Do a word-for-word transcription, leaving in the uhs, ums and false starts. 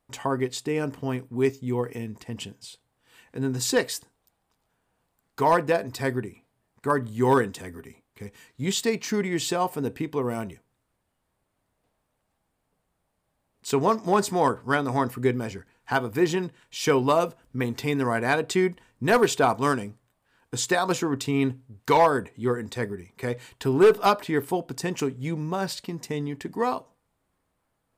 target, stay on point with your intentions. And then the sixth, guard that integrity. Guard your integrity. Okay? You stay true to yourself and the people around you. So one, once more, round the horn for good measure. Have a vision, show love, maintain the right attitude, never stop learning, establish a routine, guard your integrity. Okay? To live up to your full potential, you must continue to grow.